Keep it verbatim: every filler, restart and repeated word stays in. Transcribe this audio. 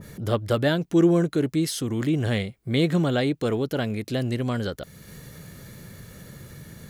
धबधब्यांक पुरवण करपी सुरुली न्हंय मेघमलाई पर्वतरांगेंतल्यान निर्माण जाता.